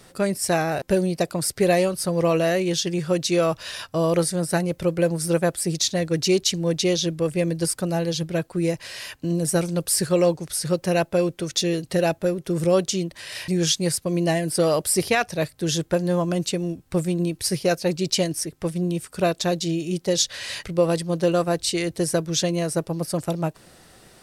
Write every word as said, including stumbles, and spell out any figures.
końca pełni taką wspierającą rolę, jeżeli chodzi o, o rozwiązanie problemów zdrowia psychicznego dzieci, młodzieży, bo wiemy doskonale, że brakuje zarówno psychologów, psychoterapeutów czy terapeutów rodzin, już nie wspominając o, o psychiatrach, którzy w pewnym momencie powinni, psychiatrach dziecięcych, powinni wkraczać i, i też próbować modelować te zaburzenia za pomocą farmaków.